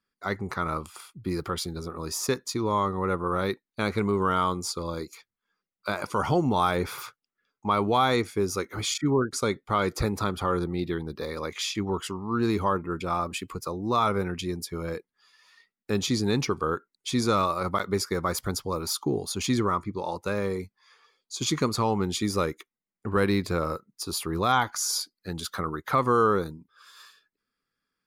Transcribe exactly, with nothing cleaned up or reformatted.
I can kind of be the person who doesn't really sit too long or whatever, right? And I can move around. So like uh, for home life, my wife is like, I mean, she works like probably ten times harder than me during the day. Like she works really hard at her job. She puts a lot of energy into it. And she's an introvert. She's a, a basically a vice principal at a school. So she's around people all day. So she comes home and she's like ready to just relax and just kind of recover. And